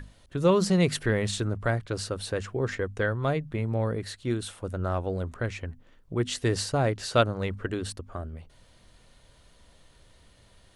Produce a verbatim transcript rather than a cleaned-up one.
To those inexperienced in the practice of such worship, there might be more excuse for the novel impression which this sight suddenly produced upon me.